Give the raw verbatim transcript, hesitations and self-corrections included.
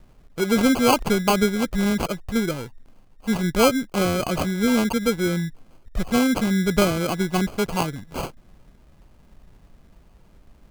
It was interrupted by the reappearance of Pluto, whose important air as he re-entered the room proclaimed him the bearer of eventful tidings.